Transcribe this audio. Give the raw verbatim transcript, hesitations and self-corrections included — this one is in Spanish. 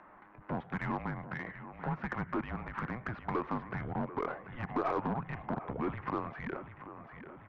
Posteriormente, fue secretario en diferentes plazas de Europa y embajador en Portugal y Francia.